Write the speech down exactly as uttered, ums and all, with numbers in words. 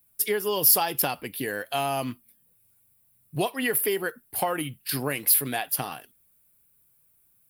here's a little side topic here. Um, what were your favorite party drinks from that time?